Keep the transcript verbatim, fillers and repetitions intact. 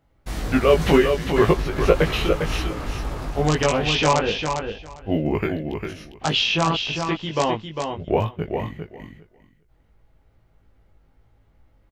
Dude, I'm playing, bro. Oh my god, I shot it. Shot it. What? I shot the sticky bomb. Why? Why?